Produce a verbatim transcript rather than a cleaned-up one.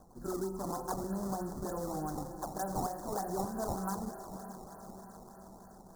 producono almeno un feromone, attraverso la ghiandola